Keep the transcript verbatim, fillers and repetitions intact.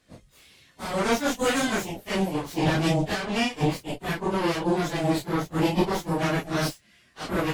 Horrorosos fueron los incendios y lamentable el espectáculo de algunos de nuestros políticos que una vez más aprovecharon